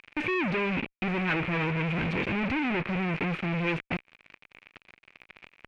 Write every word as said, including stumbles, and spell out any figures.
if you don't even have a problem with influencers, and you don't have a problem with influencers,